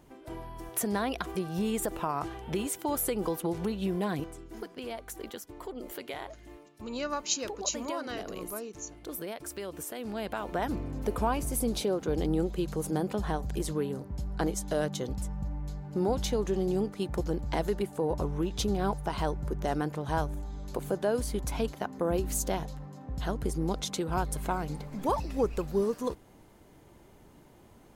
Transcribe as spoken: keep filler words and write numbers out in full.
Tonight, after years apart, these four singles will reunite with the ex they just couldn't forget. Мне вообще, почему она этого боится? Does the ex feel the same way about them? The crisis in children and young people's mental health is real, and it's urgent. More children and young people than ever before are reaching out for help with their mental health. But for those who take that brave step, help is much too hard to find. What would the world look